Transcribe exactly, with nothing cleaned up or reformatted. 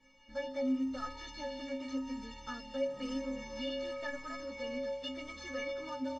అబ్బాయి తనని టార్చర్ చేస్తున్నట్టు చెప్పింది. ఆ అబ్బాయి పేరు ఏం చేస్తాడో కూడా నాకు తెలీదు. ఇక్కడి నుంచి వెళ్ళక ముందు